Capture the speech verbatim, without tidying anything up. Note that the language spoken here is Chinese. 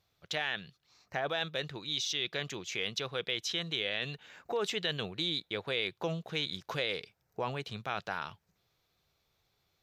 战。台湾本土意识跟主权就会被牵连，过去的努力也会功亏一篑。王威婷报道。